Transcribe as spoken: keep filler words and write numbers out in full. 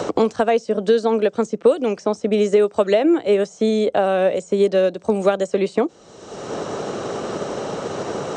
On travaille sur deux angles principaux, donc sensibiliser aux problèmes et aussi euh, essayer de, de promouvoir des solutions.